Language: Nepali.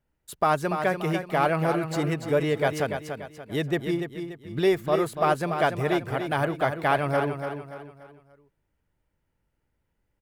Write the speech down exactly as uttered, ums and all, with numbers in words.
स्पाज्मका केही कारणहरू चिह्नित गरिएका छन्, यद्यपि ब्लेफरोस्पाज्मका धेरै घटनाहरूका कारणहरू